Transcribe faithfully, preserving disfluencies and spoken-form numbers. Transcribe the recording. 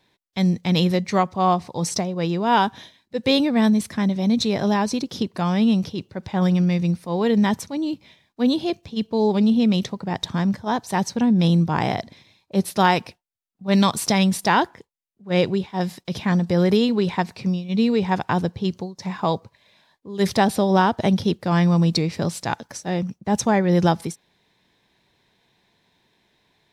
and, and either drop off or stay where you are. But being around this kind of energy, it allows you to keep going and keep propelling and moving forward. And that's when you when you hear people, when you hear me talk about time collapse, that's what I mean by it. It's like we're not staying stuck, where we have accountability, we have community, we have other people to help lift us all up and keep going when we do feel stuck. So that's why I really love this.